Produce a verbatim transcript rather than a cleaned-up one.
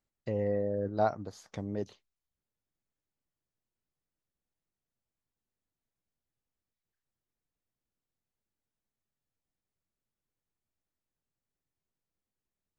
إيه لا، بس كملي.